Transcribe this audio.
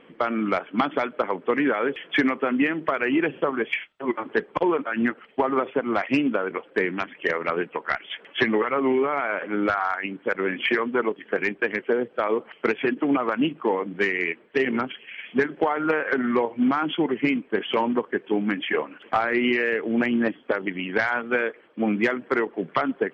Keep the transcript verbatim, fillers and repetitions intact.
van las más altas autoridades, sino también para ir estableciendo durante todo el año cuál va a ser la agenda de los temas que habrá de tocarse. Sin lugar a duda, la intervención de los diferentes jefes de Estado presenta un abanico de temas del cual los más urgentes son los que tú mencionas. Hay eh, una inestabilidad mundial preocupante